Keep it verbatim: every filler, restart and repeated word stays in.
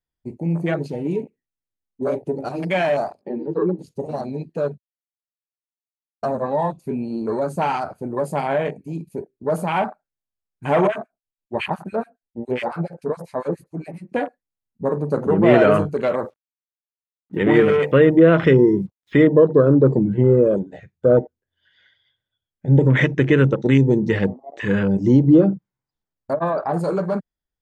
يكون فيها مشاهير، وتبقى حاجه يعني عايز اقول لك اختراع ان انت اهرامات في الوسع في الوسعه دي، في واسعه هواء وحفله، وعندك تراث حواليك في كل حته، برضه تجربه لازم جميلة. تجربها. جميلة و طيب يا أخي، في برضو عندكم هي الحتات، عندكم حتة كده تقريبا جهة آه، ليبيا. اه عايز اقول لك بقى